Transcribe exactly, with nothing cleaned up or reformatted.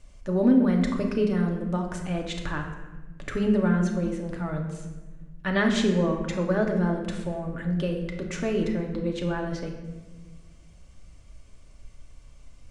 The woman went quickly down the box-edged path between the raspberries and currants, and as she walked, her well-developed form and gait betrayed her individuality.